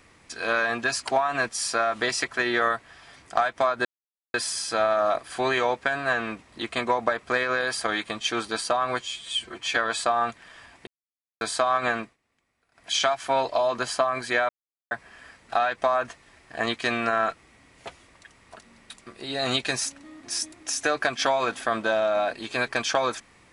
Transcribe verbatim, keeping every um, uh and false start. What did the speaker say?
Uh, in disc one, it's uh, basically your iPod is uh, fully open, and you can go by playlist, or you can choose the song, which whichever song, the song, and shuffle all the songs you have on your iPod, and you can uh, yeah, and you can st st still control it from the you can control it